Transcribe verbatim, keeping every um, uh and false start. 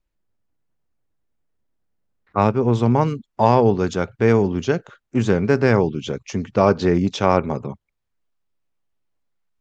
Abi o zaman A olacak, B olacak, üzerinde D olacak. Çünkü daha C'yi çağırmadı.